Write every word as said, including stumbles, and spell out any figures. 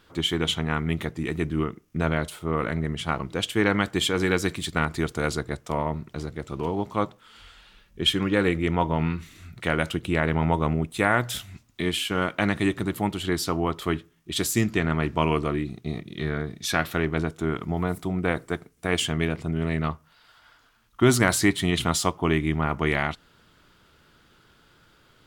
és édesanyám minket így egyedül nevelt föl, engem és három testvéremet, és ezért ez egy kicsit átírta ezeket a, ezeket a dolgokat. És én úgy eléggé magam kellett, hogy kijárjam a magam útját, és ennek egyébként egy fontos része volt, hogy, és ez szintén nem egy baloldali sáv felé vezető momentum, de teljesen véletlenül én a Közgár Széchenyi és már szakkollégiumába járt.